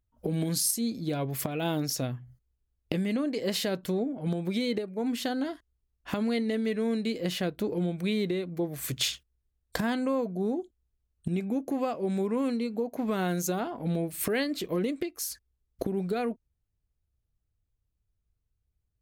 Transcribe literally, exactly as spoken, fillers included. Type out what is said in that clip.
omunsi ya Bufaransa emirundi eshatu omu bwire bw'omushana hamwe n'emirundi eshatu omu bwire bw'obufuki kandi ogu nigukuba omurundi gw'okubanza omu French Olympics kuruga